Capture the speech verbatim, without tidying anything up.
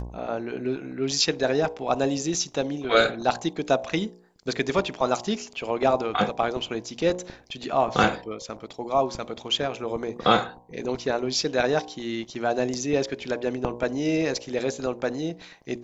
euh, le, le logiciel derrière pour analyser si tu as mis le- Ouais, l'article que tu as pris. Parce que des fois, tu prends un article, tu regardes, euh, ouais, par exemple, sur l'étiquette, tu dis, ah, c'est un ouais, peu, c'est un peu trop gras ou c'est un peu trop cher, je le remets. ouais, Et donc, il y a un logiciel derrière qui, qui va analyser est-ce que tu l'as bien mis dans le panier, est-ce qu'il est resté dans le panier, et